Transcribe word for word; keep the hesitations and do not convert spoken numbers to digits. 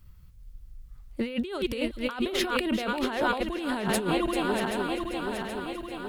রেডিওতে আবেশকের ব্যবহার অপরিহার্য।